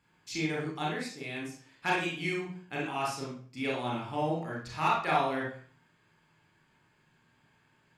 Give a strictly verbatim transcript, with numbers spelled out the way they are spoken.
negotiator who understands how to get you an awesome deal on a home or top dollar